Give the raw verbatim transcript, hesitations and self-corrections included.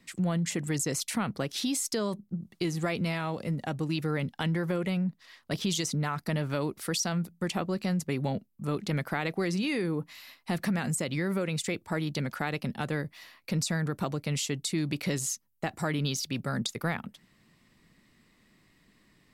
one should resist Trump. Like, he still is right now in, a believer in undervoting. Like, he's just not going to vote for some Republicans, but he won't vote Democratic. Whereas you have come out and said you're voting straight party Democratic, and other concerned Republicans should too, because that party needs to be burned to the ground.